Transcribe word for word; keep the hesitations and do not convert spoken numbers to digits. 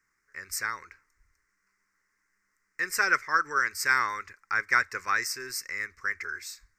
and sound. Inside of hardware and sound, I've got devices and printers.